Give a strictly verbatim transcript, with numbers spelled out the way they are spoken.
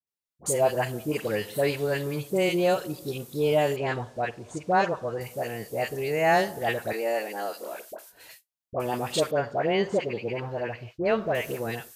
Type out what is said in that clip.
se va a transmitir por el Facebook del Ministerio y quien quiera, digamos, participar va a poder estar en el Teatro Ideal de la localidad de Venado Tuerto. Con la mayor transparencia que le queremos dar a la gestión para que, bueno,